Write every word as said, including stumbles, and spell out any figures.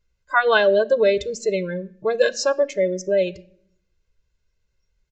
Carlyle led the way to a sitting room, where the supper tray was laid.